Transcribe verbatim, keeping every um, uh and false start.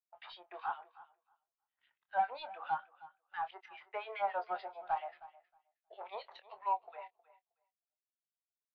wsi Ducha. Hlavní ducha má vždycky stejné rozložení barev, uvnitř obloukuje.